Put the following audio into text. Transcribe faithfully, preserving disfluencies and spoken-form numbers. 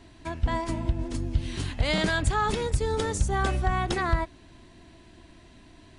And I'm talking to myself at night.